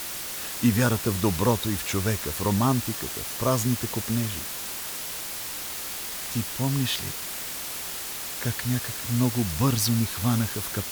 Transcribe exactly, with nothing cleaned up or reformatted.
И вярата в доброто и в човека, в романтиката, в празните копнежи. Ти помниш ли как някак много бързо ни хванаха в капана?